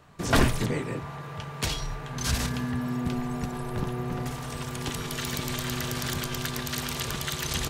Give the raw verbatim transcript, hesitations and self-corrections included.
It's activated.